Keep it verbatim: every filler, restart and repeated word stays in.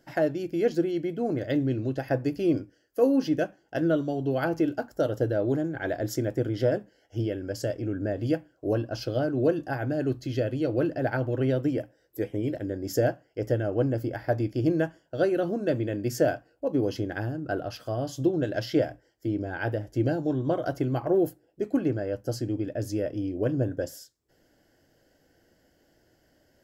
الحديث يجري بدون علم المتحدثين، فوجد أن الموضوعات الأكثر تداولا على ألسنة الرجال هي المسائل المالية والأشغال والأعمال التجارية والألعاب الرياضية، في حين أن النساء يتناولن في أحاديثهن غيرهن من النساء، وبوجه عام الأشخاص دون الأشياء، فيما عدا اهتمام المرأة المعروف بكل ما يتصل بالأزياء والملبس.